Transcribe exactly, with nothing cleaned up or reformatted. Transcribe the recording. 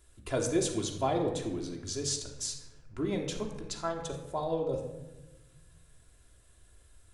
Because this was vital to his existence, Brian took the time to follow the